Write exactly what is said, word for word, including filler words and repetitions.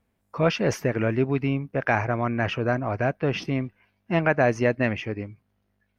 کاش استقلالی بودیم به قهرمان نشدن عادت داشتیم انقد اذیت نمی شدیم